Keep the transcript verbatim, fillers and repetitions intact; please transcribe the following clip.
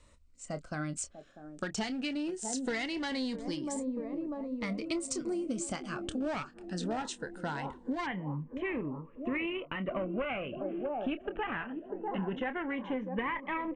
said Clarence. For ten guineas, for any money you please. And instantly they set out to walk, as Rochfort cried, One, two, three, and away. Keep the path, and whichever reaches that elm